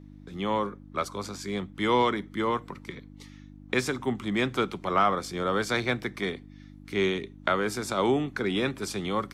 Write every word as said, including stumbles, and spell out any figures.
Señor, las cosas siguen peor y peor porque es el cumplimiento de tu palabra, Señor. A veces hay gente que, que a veces aún creyentes, Señor,